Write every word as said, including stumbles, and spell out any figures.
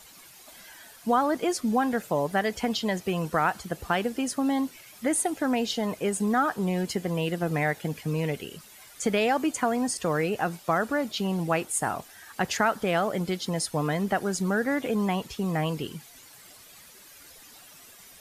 While it is wonderful that attention is being brought to the plight of these women, this information is not new to the Native American community. Today I'll be telling the story of Barbara Jean Whitesell, a Troutdale Indigenous woman that was murdered in nineteen ninety.